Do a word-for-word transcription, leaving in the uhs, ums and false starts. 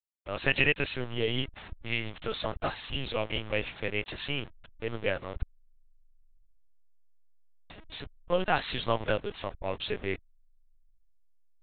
Então, se a direita se unir aí e trouxer um Tarcísio ou alguém mais diferente assim, ele não ganha não. Se for o Tarcísio, novo vereador de São Paulo, pra você ver.